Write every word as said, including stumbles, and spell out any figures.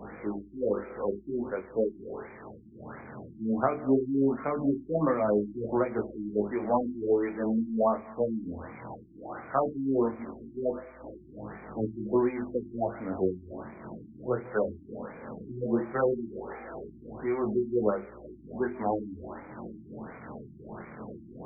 support or build a purpose. How do you how do you formalize your legacy that you want to leave and want from you? How do you work and to believe that passionately? Let's say you will say you will be good at this moment.